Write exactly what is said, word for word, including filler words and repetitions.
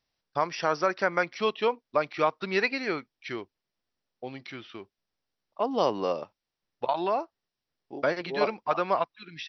Tam şarjlarken ben Q atıyorum. Lan Q attığım yere geliyor Q. Onun Q'su. Allah Allah. Vallahi. Bu, ben bu gidiyorum adamı atlıyorum